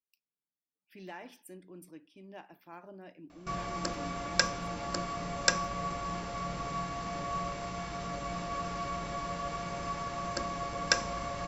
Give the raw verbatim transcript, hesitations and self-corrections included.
Vielleicht sind unsere Kinder erfahrener im Umgang mit dem